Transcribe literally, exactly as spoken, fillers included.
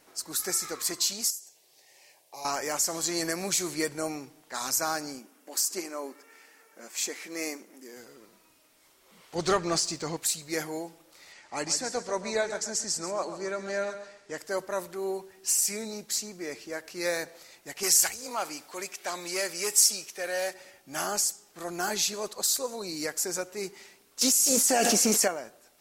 Zkuste si to přečíst. A já samozřejmě nemůžu v jednom kázání postihnout všechny podrobnosti toho příběhu, ale když jsme to probírali, tak jsem si znovu uvědomil, jak to je opravdu silný příběh, jak je, jak je zajímavý, kolik tam je věcí, které nás pro náš život oslovují, jak se za ty tisíce a tisíce let